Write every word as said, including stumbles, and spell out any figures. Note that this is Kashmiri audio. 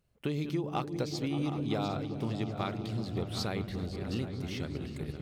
تُہۍ ہیٚکِو اکھ تصویر یا تُہنٛزِ پارکہِ ہٕنٛز ویب سائٹ ہٕنٛز لنک تہِ شٲمِل کٔرِتھ۔